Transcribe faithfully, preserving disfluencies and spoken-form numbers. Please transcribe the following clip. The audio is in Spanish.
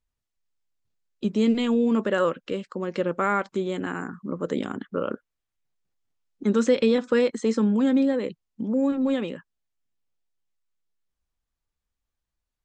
Y tiene un operador, que es como el que reparte y llena los botellones, bla, bla, bla. Entonces ella fue, se hizo muy amiga de él, muy, muy amiga.